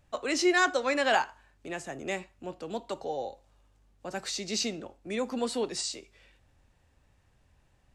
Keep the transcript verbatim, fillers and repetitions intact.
嬉しいなと思いながら、皆さんにね、もっともっとこう、私自身の魅力もそうですし、